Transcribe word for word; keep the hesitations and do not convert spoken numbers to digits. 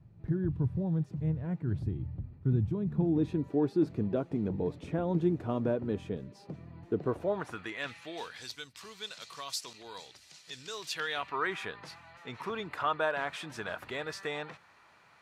superior performance and accuracy for the Joint Coalition forces conducting the most challenging combat missions. The performance of the M four has been proven across the world in military operations, including combat actions in Afghanistan